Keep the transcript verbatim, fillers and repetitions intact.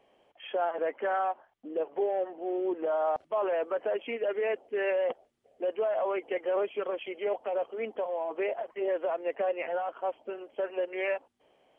شارەکە لە بۆمب و لە بەڵێ بەتاکید ئەبێت لە دوای ئەوەی کە گەڕەشی ڕەشیدیە و قەرەقوین تەواو بێ ئەتی هێزە ئەمنیەکانی عێراق هەستن سەر لە نوێ